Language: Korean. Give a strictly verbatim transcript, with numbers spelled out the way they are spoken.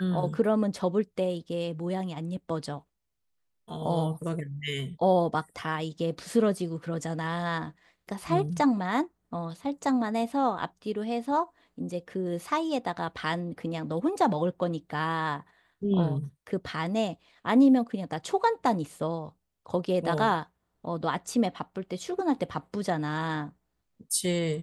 어, 음. 그러면 접을 때 이게 모양이 안 예뻐져. 어, 어, 그러겠네. 어, 막 다 이게 부스러지고 그러잖아. 그러니까 음. 살짝만, 어, 살짝만 해서 앞뒤로 해서 이제 그 사이에다가 반 그냥 너 혼자 먹을 거니까, 어, 음. 그 반에 아니면 그냥 나 초간단 있어. 어, 거기에다가, 어, 너 아침에 바쁠 때 출근할 때 바쁘잖아. 그치.